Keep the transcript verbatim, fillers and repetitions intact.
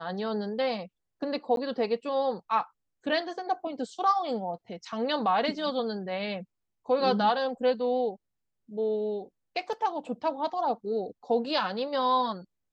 아니었는데, 근데 거기도 되게 좀, 아, 그랜드 센터포인트 수라웅인 것 같아. 작년 말에 지어졌는데, 거기가 음, 나름 그래도 뭐 깨끗하고 좋다고 하더라고. 거기 아니면